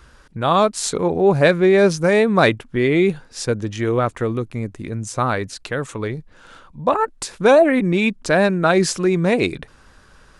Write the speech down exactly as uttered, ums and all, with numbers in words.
"Not so heavy as they might be," said the Jew after looking at the insides carefully, "but very neat and nicely made."